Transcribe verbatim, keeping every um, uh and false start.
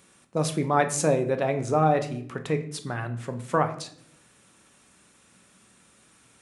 Thus we might say that anxiety protects man from fright.